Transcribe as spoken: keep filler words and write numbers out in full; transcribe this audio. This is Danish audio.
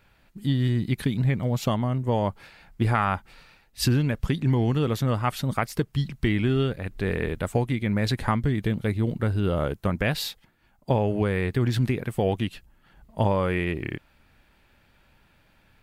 i, i krigen hen over sommeren, hvor vi har siden april måned eller sådan noget haft sådan et ret stabilt billede, at øh, der foregik en masse kampe i den region, der hedder Donbass, og øh, det var ligesom der, det foregik. Og øh,